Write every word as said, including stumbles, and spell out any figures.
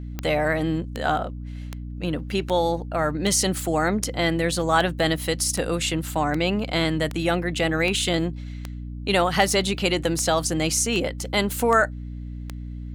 there, and uh, you know, people are misinformed, and there's a lot of benefits to ocean farming, and that the younger generation, you know, has educated themselves and they see it. And for